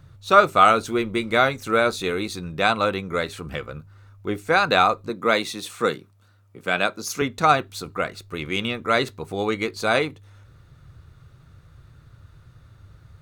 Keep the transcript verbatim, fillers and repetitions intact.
So far as we've been going through our series and downloading Grace from Heaven, we've found out that grace is free. We found out there's three types of grace. Prevenient grace before we get saved.